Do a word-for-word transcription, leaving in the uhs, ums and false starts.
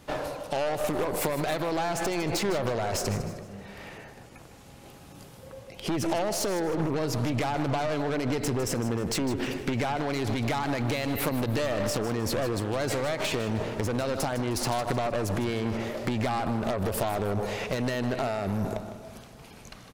all through, from everlasting and to everlasting. He's also was begotten, the Bible, and we're going to get to this in a minute too, begotten when he was begotten again from the dead. So when his, at his resurrection is another time he was talked about as being begotten of the Father. And then um,